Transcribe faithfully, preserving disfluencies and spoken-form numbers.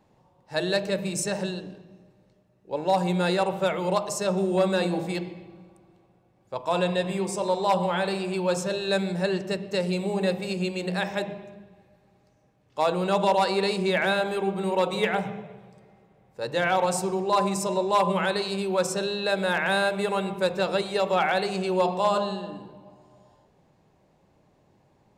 هل لك في سهل والله ما يرفع رأسه وما يفيق. فقال النبي صلى الله عليه وسلم: هل تتهمون فيه من أحد؟ قالوا: نظر إليه عامر بن ربيعة، فدعا رسول الله صلى الله عليه وسلم عامرا فتغيظ عليه وقال: